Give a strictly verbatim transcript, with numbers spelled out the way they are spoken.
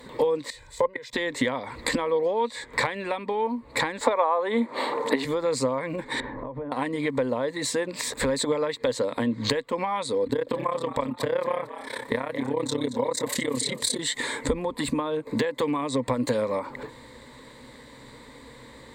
Und vor mir steht, ja, knallrot, kein Lambo, kein Ferrari. Ich würde sagen, auch wenn einige beleidigt sind, vielleicht sogar leicht besser. Ein De Tomaso, De Tomaso Pantera. Ja, die wurden so gebaut, so vierundsiebzig, vermute ich mal, De Tomaso Pantera.